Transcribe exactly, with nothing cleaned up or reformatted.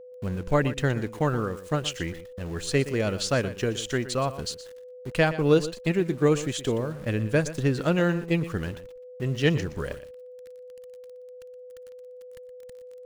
When the party turned the corner of Front Street and were safely out of sight of Judge Straight's office, the capitalist entered the grocery store and invested his unearned increment in gingerbread.